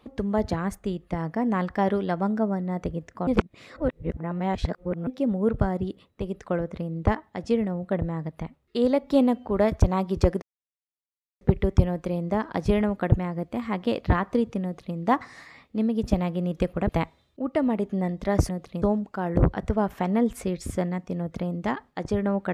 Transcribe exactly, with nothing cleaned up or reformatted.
ತುಂಬ ಜಾಸ್ತಿ ಇದ್ದಾಗ ನಾಲ್ಕಾರು ಲವಂಗವನ್ನು ತೆಗೆದುಕೊಂಡು ಬ್ರಹ್ಮಕ್ಕೆ ಮೂರು ಬಾರಿ ತೆಗೆದುಕೊಳ್ಳೋದ್ರಿಂದ ಅಜೀರ್ಣವು ಕಡಿಮೆ ಆಗುತ್ತೆ. ಏಲಕ್ಕಿಯನ್ನು ಕೂಡ ಚೆನ್ನಾಗಿ ಜಗದು ಬಿಟ್ಟು ತಿನ್ನೋದ್ರಿಂದ ಅಜೀರ್ಣವು ಕಡಿಮೆ ಆಗುತ್ತೆ. ಹಾಗೆ ರಾತ್ರಿ ತಿನ್ನೋದ್ರಿಂದ ನಿಮಗೆ ಚೆನ್ನಾಗಿ ನಿದ್ದೆ ಕೊಡುತ್ತೆ. ಊಟ ಮಾಡಿದ ನಂತರ ಸೋಂಪು ಕಾಳು ಅಥವಾ ಫೆನಲ್ ಸೀಡ್ಸನ್ನು ತಿನ್ನೋದ್ರಿಂದ ಅಜೀರ್ಣವು